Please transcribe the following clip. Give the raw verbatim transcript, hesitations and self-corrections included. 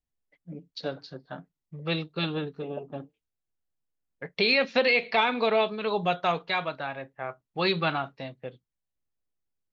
अच्छा अच्छा अच्छा। बिल्कुल बिल्कुल बिल्कुल। ठीक है फिर एक काम करो, आप मेरे को बताओ क्या बता रहे थे आप, वही बनाते हैं फिर।